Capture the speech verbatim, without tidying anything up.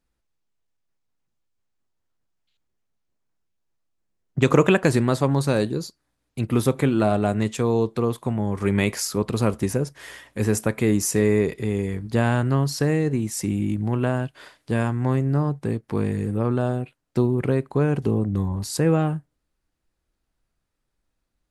Yo creo que la canción más famosa de ellos, incluso que la, la han hecho otros como remakes, otros artistas, es esta que dice, eh, ya no sé disimular, llamo y no te puedo hablar, tu recuerdo no se va.